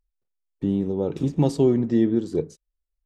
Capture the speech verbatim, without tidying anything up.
Bin yılı var. İlk masa oyunu diyebiliriz ya.